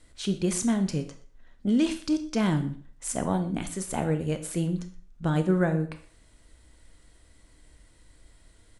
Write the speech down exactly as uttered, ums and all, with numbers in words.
She dismounted, lifted down, so unnecessarily it seemed, by the rogue.